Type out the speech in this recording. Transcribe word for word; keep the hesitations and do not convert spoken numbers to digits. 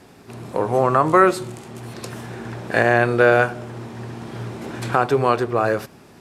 or whole numbers, and uh, how to multiply